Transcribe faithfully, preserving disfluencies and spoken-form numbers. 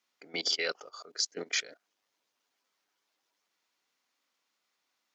go míchéadach agus dúnk sé.